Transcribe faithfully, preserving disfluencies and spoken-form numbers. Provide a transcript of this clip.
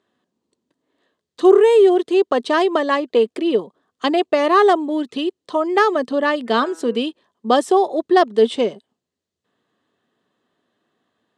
થુરૈયુરથી પચાઈમલાઈ ટેકરીઓ અને પેરામ્બલૂરથી થોંડામંથુરાઈ ગામ સુધી બસો ઉપલબ્ધ છે.